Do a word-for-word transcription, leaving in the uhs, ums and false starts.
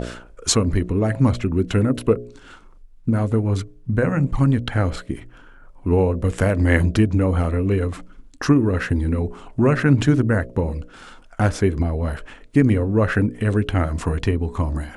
Some people like mustard with turnips, but now there was Baron Poniatowski. Lord, but that man did know how to live. True Russian, you know, Russian to the backbone. I say to my wife, give me a Russian every time for a table comrade.